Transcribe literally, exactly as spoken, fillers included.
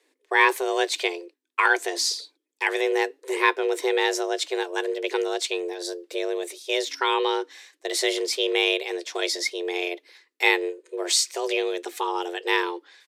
Wrath of the Lich King, Arthas, everything that happened with him as a Lich King that led him to become the Lich King, that was dealing with his trauma, the decisions he made, and the choices he made, and we're still dealing with the fallout of it now.